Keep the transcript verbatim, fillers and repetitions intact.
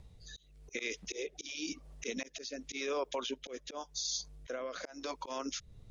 Este, y en este sentido, por supuesto, trabajando con